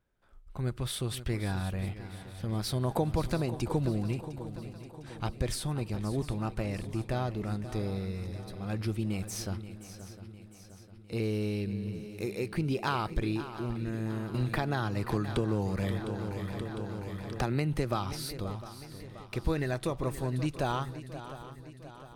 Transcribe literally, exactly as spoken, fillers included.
come posso spiegare? Insomma, sono comportamenti comuni a persone che hanno avuto una perdita durante, insomma, la giovinezza. E, e, e quindi apri un, un canale col dolore talmente vasto che poi nella tua profondità